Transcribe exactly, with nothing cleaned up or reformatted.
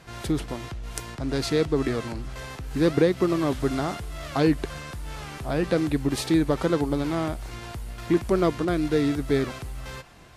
Choose பண்ணணும். அந்த shape எப்படி வரணும். இதே பிரேக் பண்ணணும் அப்படின்னா அல்ட் அல்ட் அமைக்கி பிடிச்சிட்டு இது பக்கத்தில் கொண்டு வந்தோன்னா கிளிக் பண்ண அப்படின்னா இந்த இது போயிடும்.